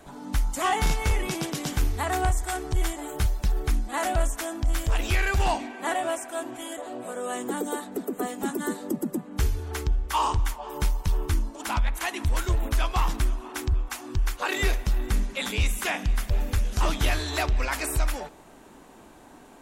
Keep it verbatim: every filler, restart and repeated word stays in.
Oh yeah, level like a samu.